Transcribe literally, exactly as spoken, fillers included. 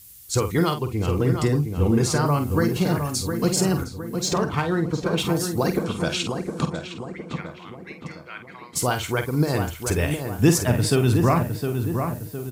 So if you're not looking on LinkedIn, you'll miss out on great candidates like Sandra. Start hiring professionals like a professional. Slash recommend today. This episode is brought.